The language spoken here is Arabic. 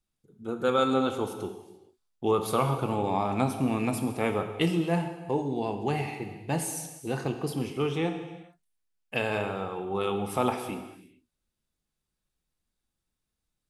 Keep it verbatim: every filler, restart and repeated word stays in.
ده, ده بقى اللي انا شفته. وبصراحة كانوا ناس م... ناس متعبة، إلا هو واحد بس دخل قسم جيولوجيا آه و... وفلح فيه.